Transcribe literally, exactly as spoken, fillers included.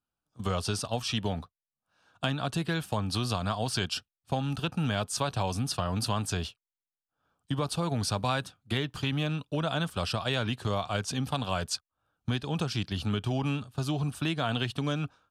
versus Aufschiebung. Ein Artikel von Susanne Aussitsch vom dritten März zweitausendzweiundzwanzig. Überzeugungsarbeit, Geldprämien oder eine Flasche Eierlikör als Impfanreiz. Mit unterschiedlichen Methoden versuchen Pflegeeinrichtungen,